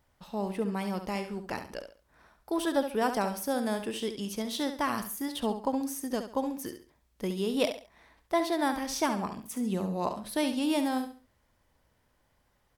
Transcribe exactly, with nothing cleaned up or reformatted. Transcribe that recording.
后就蛮有代入感的。故事的主要角色呢，就是以前是大丝绸公司的公子的爷爷，但是呢他向往自由哦，所以爷爷呢